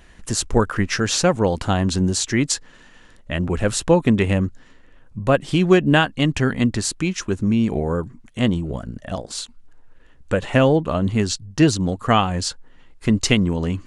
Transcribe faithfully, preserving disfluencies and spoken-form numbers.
this poor creature several times in the streets, and would have spoken to him, but he would not enter into speech with me or anyone else, but held on his dismal cries continually.